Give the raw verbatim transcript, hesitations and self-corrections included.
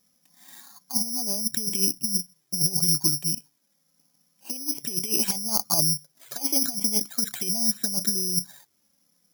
og hun har lavet en P H D i urogynækologi. Hendes P H D handler om stressinkontinens hos kvinder, som er blevet